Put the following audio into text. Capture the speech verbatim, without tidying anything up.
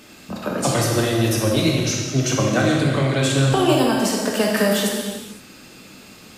Odpowiedź. A Państwo do niej nie dzwonili, nie, przy, nie przypominali o tym kongresie? Wspominam, to jest tak jak wszystko.